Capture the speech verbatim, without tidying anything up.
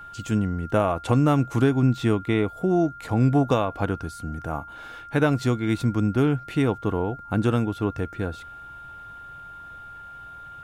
기준입니다. 전남 구례군 지역에 호우경보가 발효됐습니다. 해당 지역에 계신 분들 피해 없도록 안전한 곳으로 대피하시고